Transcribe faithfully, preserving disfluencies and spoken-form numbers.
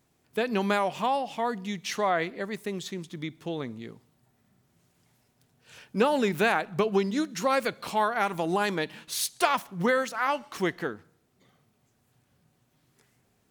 that no matter how hard you try, everything seems to be pulling you. Not only that, but when you drive a car out of alignment, stuff wears out quicker.